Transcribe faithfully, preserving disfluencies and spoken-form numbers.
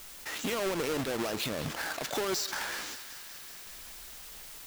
You don't want to end up like him. Of course,